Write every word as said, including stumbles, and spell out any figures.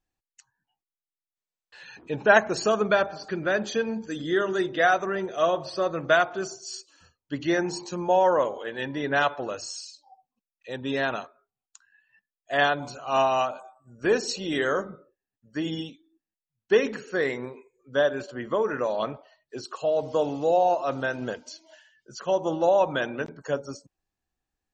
In fact, the Southern Baptist Convention, the yearly gathering of Southern Baptists, begins tomorrow in Indianapolis, Indiana. And uh this year, the big thing that is to be voted on is called the Law Amendment. It's called the Law Amendment because it's